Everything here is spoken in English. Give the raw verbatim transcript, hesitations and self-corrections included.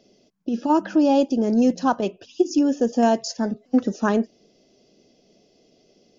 Before creating a new topic, please use the search function to find